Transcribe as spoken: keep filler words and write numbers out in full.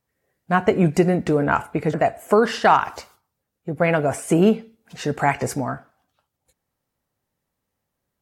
Not that you didn't do enough, because that first shot, your brain will go, see, you should have practiced more.